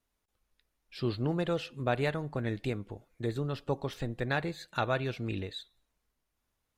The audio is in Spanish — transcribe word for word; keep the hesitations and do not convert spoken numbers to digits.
Sus números variaron con el tiempo, desde unos pocos centenares a varios miles.